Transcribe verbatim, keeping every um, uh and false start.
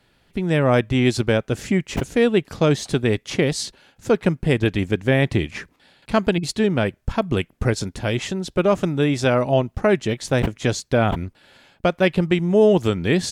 keeping their ideas about the future fairly close to their chests for competitive advantage. Companies do make public presentations, but often these are on projects they have just done. But they can be more than this.